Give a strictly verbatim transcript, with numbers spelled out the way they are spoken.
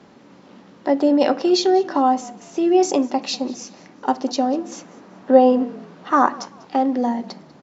but they may occasionally cause serious infections of the joints, brain, heart, and blood.